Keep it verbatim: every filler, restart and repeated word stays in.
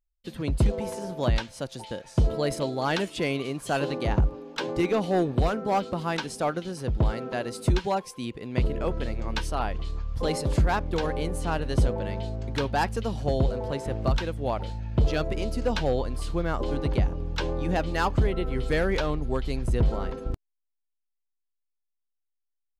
between two pieces of land such as this. Place a line of chain inside of the gap. Dig a hole one block behind the start of the zip line that is two blocks deep and make an opening on the side. Place a trapdoor inside of this opening. Go back to the hole and place a bucket of water. Jump into the hole and swim out through the gap. You have now created your very own working zip line.